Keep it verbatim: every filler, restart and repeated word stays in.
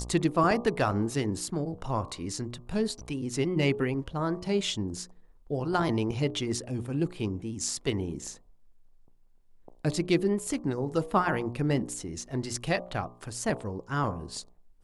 to divide the guns in small parties and to post these in neighbouring plantations or lining hedges overlooking these spinneys. At a given signal, the firing commences and is kept up for several hours.